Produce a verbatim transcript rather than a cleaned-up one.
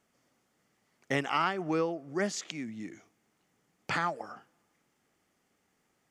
and I will rescue you. Power.